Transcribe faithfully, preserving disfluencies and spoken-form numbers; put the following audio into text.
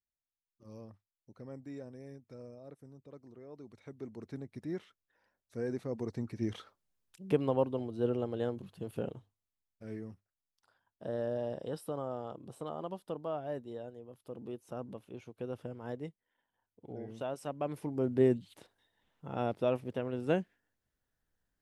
اه. وكمان دي يعني ايه، انت عارف ان انت راجل رياضي وبتحب البروتين الكتير، فهي دي فيها بروتين كتير. الجبنة برضو الموتزاريلا مليانة بروتين فعلا. ايوه. آه يا اسطى، انا بس انا انا بفطر بقى عادي يعني، بفطر بيض ساعات بفقشه كده فاهم عادي. ايوه. وساعات ساعات بعمل فول بالبيض. آه بتعرف بيتعمل ازاي؟